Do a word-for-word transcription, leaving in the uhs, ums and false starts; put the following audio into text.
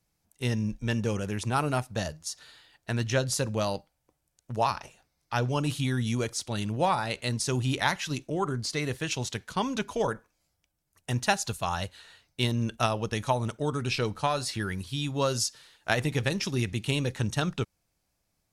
in Mendota. There's not enough beds. And the judge said, well, why? I want to hear you explain why. And so he actually ordered state officials to come to court and testify in uh, what they call an order to show cause hearing. He was, I think eventually it became a contempt of